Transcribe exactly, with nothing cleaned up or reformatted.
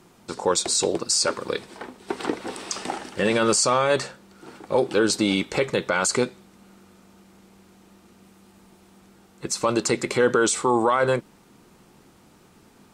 of course, sold separately. Anything on the side? Oh, there's the picnic basket. It's fun to take the Care Bears for a ride. And